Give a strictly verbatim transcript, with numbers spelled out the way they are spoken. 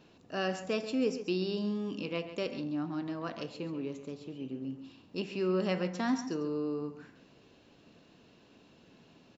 A statue is being erected in your honour, what action would your statue be doing? If you have a chance to